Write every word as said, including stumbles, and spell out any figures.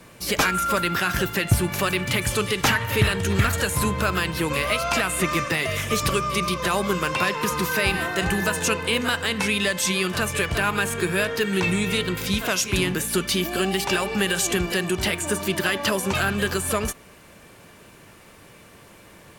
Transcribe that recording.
Angst vor dem Rachefeldzug, vor dem Text und den Taktfehlern. Du machst das super, mein Junge, echt klasse gebellt. Ich drück dir die Daumen, Mann, bald bist du Fame. Denn du warst schon immer ein realer G und hast Rap damals gehört im Menü während FIFA spielen. Bist so tiefgründig, glaub mir, das stimmt, denn du textest wie dreitausend andere Songs.